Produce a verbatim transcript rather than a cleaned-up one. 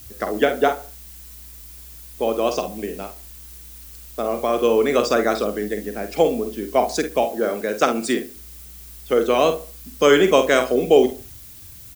九一一過咗十五年啦，但我發到呢個世界上邊仍然係充滿住各式各樣嘅爭戰，除咗對呢個嘅恐怖